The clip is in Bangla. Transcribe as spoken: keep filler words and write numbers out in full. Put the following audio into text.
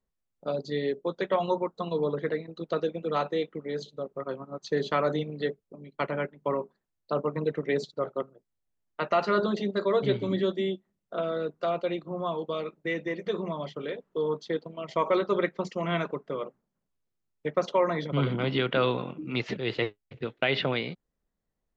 আহ, যে প্রত্যেকটা অঙ্গ প্রত্যঙ্গ বলো, সেটা কিন্তু তাদের কিন্তু রাতে একটু রেস্ট দরকার হয়। মানে হচ্ছে সারাদিন যে তুমি খাটাখাটনি করো, তারপর কিন্তু একটু রেস্ট দরকার হয়। আর তাছাড়া তুমি চিন্তা করো যে হুম তুমি হুম। যদি আহ, তাড়াতাড়ি ঘুমাও বা দে- দেরিতে ঘুমাও আসলে, তো হচ্ছে তোমার সকালে তো ব্রেকফাস্ট মনে হয় না করতে পারো। ব্রেকফাস্ট করো নাকি হম সকালে? হম, ওই যে ওটাও মিস হয়ে যায় তো প্রায় সময়।